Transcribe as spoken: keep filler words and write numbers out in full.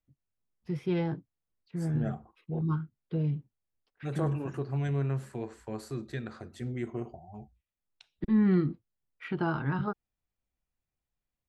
这些就是寺庙。佛嘛，对，那照这么说，是他们那边的佛佛寺建得很金碧辉煌哦。嗯，是的，然后。